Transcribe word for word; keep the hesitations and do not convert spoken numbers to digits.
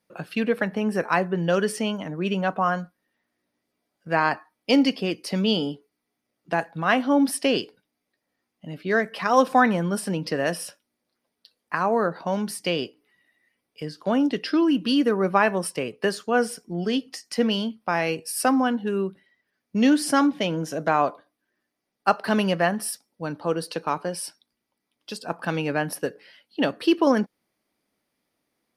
a few different things that I've been noticing and reading up on that indicate to me that my home state, and if you're a Californian listening to this, our home state is going to truly be the revival state. This was leaked to me by someone who knew some things about upcoming events when POTUS took office, just upcoming events that, you know, people in